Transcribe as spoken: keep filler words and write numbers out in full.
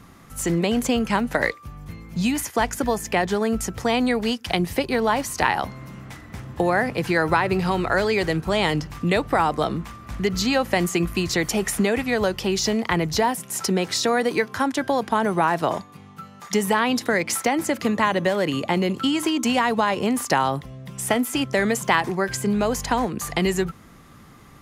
and maintain comfort. Use flexible scheduling to plan your week and fit your lifestyle. Or if you're arriving home earlier than planned, no problem. The geofencing feature takes note of your location and adjusts to make sure that you're comfortable upon arrival. Designed for extensive compatibility and an easy D I Y install, Sensi Thermostat works in most homes and is a